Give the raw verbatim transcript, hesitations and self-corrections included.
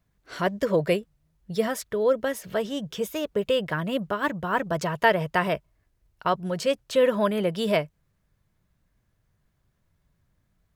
हद हो गई! यह स्टोर बस वही घिसे पिटे गाने बार बार बजाता रहता है। अब मुझे चिढ़ होने लगी है।